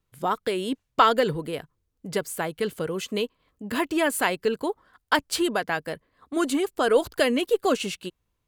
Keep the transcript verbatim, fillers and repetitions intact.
واقعی پاگل ہو گیا جب سائیکل فروش نے گھٹیا سائیکل کو اچھی بتا کر مجھے فروخت کرنے کی کوشش کی۔